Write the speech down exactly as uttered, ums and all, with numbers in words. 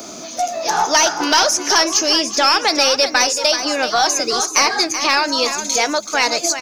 Like most countries dominated by state universities, Athens County is a Democratic